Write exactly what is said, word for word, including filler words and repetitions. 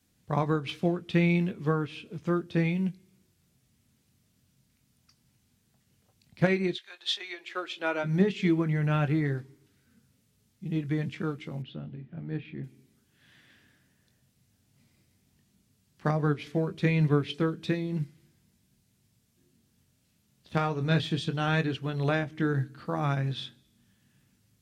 Proverbs fourteen, verse thirteen. Katie, it's good to see you in church tonight. I miss you when you're not here. You need to be in church on Sunday. I miss you. Proverbs fourteen, verse thirteen. The title of the message tonight is When Laughter Cries.